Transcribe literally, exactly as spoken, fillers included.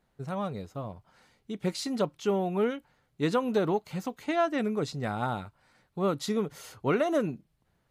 상황에서 이 백신 접종을 예정대로 계속 해야 되는 것이냐. 뭐 지금 원래는